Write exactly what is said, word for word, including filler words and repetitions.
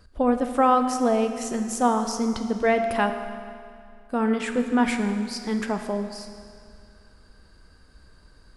Pour the frog's legs and sauce into the bread cup. Garnish with mushrooms and truffles.